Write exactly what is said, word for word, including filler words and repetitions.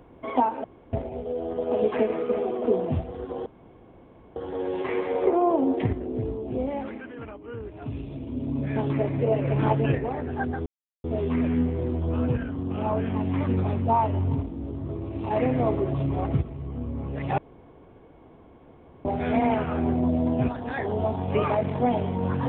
Stop. Oh, yeah. That's what I feel like I'm having to work. I always have something like that. I don't know which one. Well, now, I want to be my friend.